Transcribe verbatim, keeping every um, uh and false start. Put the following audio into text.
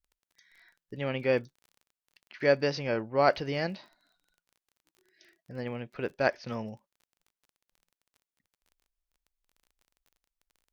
Then you want to go grab this and go right to the end, and then you want to put it back to normal.